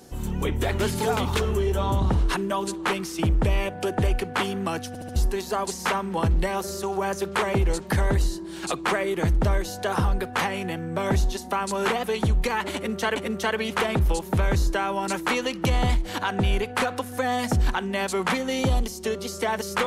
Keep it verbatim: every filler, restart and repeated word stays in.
Way back before we blew it all. I know that things seem bad, but they could be much worse. There's always someone else who has a greater curse, a greater thirst, a hunger, pain, and mercy. Just find whatever you got and try to and try to be thankful first. I wanna feel again, I need a couple friends. I never really understood just how the story